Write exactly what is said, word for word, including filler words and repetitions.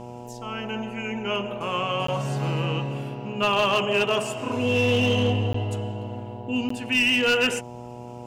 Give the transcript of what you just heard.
Seinen Jüngern aße, nahm er das Brot, und wie er es